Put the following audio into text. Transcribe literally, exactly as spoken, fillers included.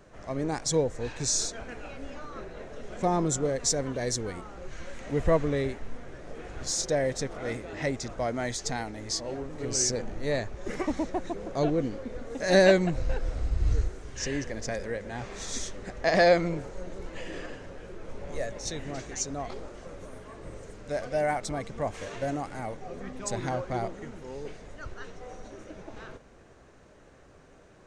I mean, that's awful, because farmers work seven days a week. We're probably stereotypically hated by most townies. I wouldn't believe uh, yeah, I wouldn't. Um, so he's going to take the rip now. Um, yeah, supermarkets are not... They're, they're out to make a profit. They're not out to help out